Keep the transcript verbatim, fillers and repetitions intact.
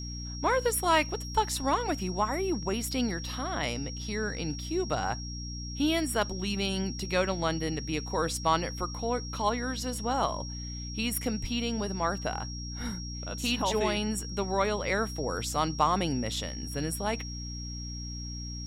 Martha's like, what the fuck's wrong with you? Why are you wasting your time here in Cuba? He ends up leaving to go to London to be a correspondent for Collier's as well. He's competing with Martha. That's he healthy. Joins the Royal Air Force on bombing missions and is like,